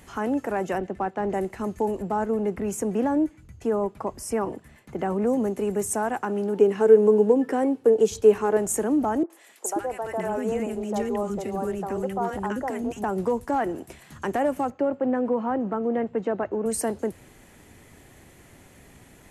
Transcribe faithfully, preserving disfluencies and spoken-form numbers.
H A N Kerajaan Tempatan dan Kampung Baru Negeri Sembilan, Teo Kok Siong. Terdahulu, Menteri Besar Aminuddin Harun mengumumkan pengisytiharan Seremban sebagai bandaraya yang dijadual Januari tahun depan akan ditangguhkan. Antara faktor penangguhan bangunan pejabat urusan penting